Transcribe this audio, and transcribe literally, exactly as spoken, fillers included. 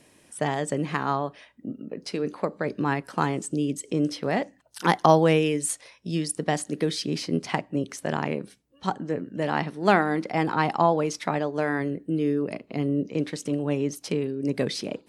says and how to incorporate my clients' needs into it. I always use the best negotiation techniques that I have that I have learned, and I always try to learn new and interesting ways to negotiate.